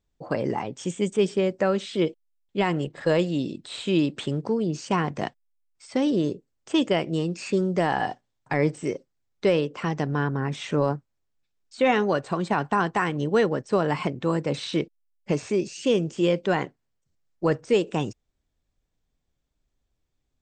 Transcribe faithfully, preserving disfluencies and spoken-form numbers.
回来，其实这些都是让你可以去评估一下的。所以这个年轻的儿子对他的妈妈说，虽然我从小到大你为我做了很多的事，可是现阶段我最感